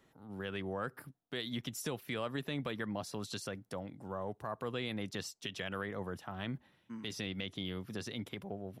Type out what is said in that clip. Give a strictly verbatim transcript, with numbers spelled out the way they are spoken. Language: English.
really work, but you can still feel everything, but your muscles just like don't grow properly and they just degenerate over time, mm. basically making you just incapable